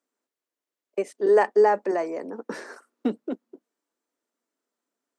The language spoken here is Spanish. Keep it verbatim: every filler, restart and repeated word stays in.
Es la la playa, ¿no?